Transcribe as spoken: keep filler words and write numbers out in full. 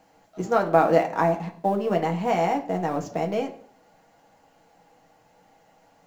It's not about that I only when I have then I will spend it.